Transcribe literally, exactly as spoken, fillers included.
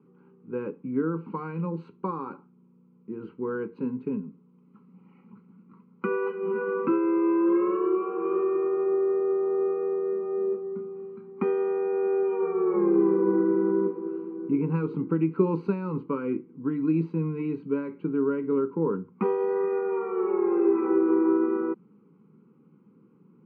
that your final spot is where it's in tune. You can have some pretty cool sounds by releasing these back to the regular chord.